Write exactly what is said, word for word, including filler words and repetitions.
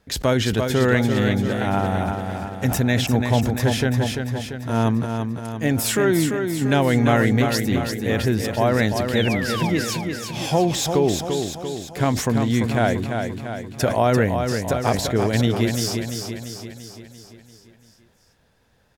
Exposure to touring and uh, international competition, um, and through knowing Murray Mixty at his I RANS academies, his whole school come from the U K to I RANS to upskill, and he gets